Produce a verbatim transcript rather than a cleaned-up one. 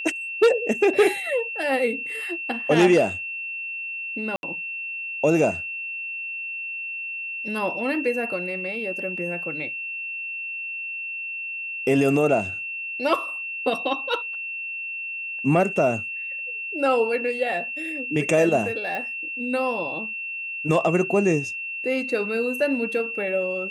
Ay, ajá. Olivia, No, Olga, no, uno empieza con M y otro empieza con E. Eleonora, No, Marta, no, bueno, ya, se Micaela. cancela. No, No, a ver, ¿cuál es? te he dicho, me gustan mucho, pero